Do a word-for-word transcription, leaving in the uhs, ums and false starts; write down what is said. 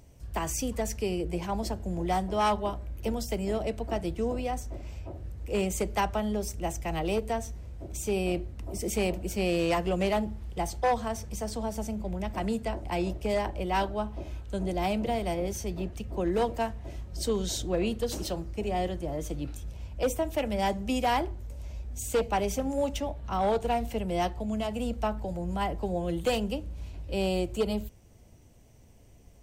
tacitas que dejamos acumulando agua. Hemos tenido épocas de lluvias, eh, se tapan los, las canaletas, se, se, se aglomeran las hojas, esas hojas hacen como una camita, ahí queda el agua donde la hembra de la Aedes aegypti coloca sus huevitos y son criaderos de Aedes aegypti. Esta enfermedad viral se parece mucho a otra enfermedad como una gripa, como, un, como el dengue, eh, tiene